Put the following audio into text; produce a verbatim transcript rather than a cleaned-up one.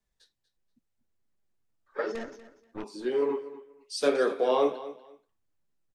Present. On Zoom, Senator Huang.